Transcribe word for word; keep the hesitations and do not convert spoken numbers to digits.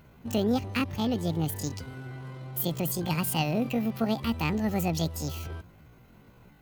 tenir après le diagnostic. C'est aussi grâce à eux que vous pourrez atteindre vos objectifs.